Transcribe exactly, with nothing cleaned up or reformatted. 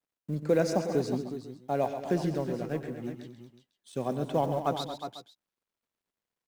Nicolas Sarkozy, alors président de la République, sera notoirement absent.